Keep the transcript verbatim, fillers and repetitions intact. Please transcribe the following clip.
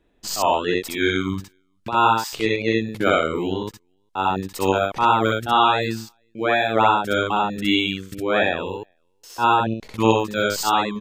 Solitude, basking in gold, and to a paradise where Adam and Eve dwell. Thank goodness I'm